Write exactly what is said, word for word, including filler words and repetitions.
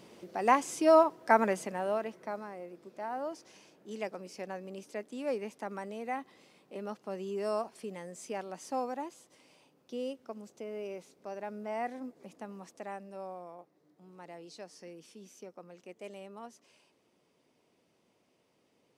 El Palacio, Cámara de Senadores, Cámara de Diputados y la Comisión Administrativa, y de esta manera hemos podido financiar las obras que, como ustedes podrán ver, están mostrando un maravilloso edificio como el que tenemos.